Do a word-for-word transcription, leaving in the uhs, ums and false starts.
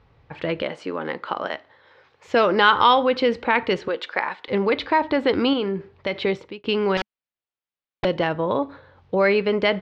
I guess you want to call it. So not all witches practice witchcraft. And witchcraft doesn't mean that you're speaking with the devil or even dead